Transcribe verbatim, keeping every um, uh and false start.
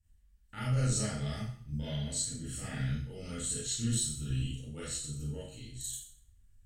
Abba-Zaba bars can be found almost exclusively west of the Rockies.